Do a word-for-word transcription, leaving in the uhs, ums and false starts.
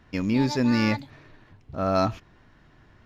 Mew Mew's in the uh